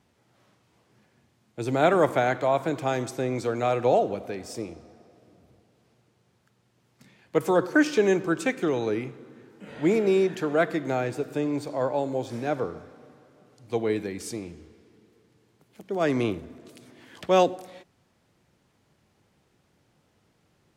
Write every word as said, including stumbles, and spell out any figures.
As a matter of fact, oftentimes things are not at all what they seem. But for a Christian in particularly, we need to recognize that things are almost never the way they seem. What do I mean? Well,